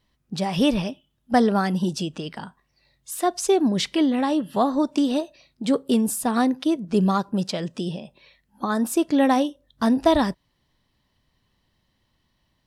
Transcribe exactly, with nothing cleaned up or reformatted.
जाहिर है बलवान ही जीतेगा। सबसे मुश्किल लड़ाई वह होती है जो इंसान के दिमाग में चलती है। मानसिक लड़ाई अंतरात्मा